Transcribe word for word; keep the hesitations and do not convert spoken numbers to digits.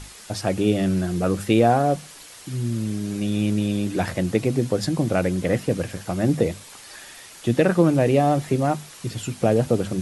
Pues aquí en Andalucía, mm, ni, ni la gente que te puedes encontrar en Grecia perfectamente. Yo te recomendaría encima irse a sus playas porque son